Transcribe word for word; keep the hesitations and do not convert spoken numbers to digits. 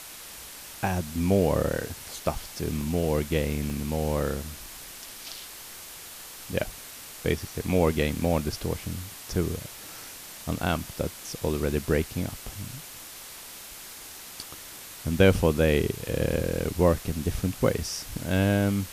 add more stuff to more gain, more, yeah, basically more gain, more distortion to uh, an amp that's already breaking up. And therefore they uh, work in different ways. Um,